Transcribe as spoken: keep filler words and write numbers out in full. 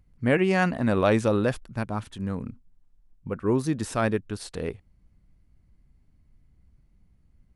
Marianne and Eliza left that afternoon, but Rosie decided to stay.